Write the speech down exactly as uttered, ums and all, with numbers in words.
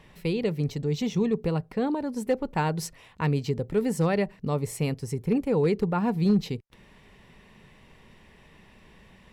Feira, vinte e dois de julho, pela Câmara dos Deputados, a medida provisória novecentos e trinta e oito barra vinte.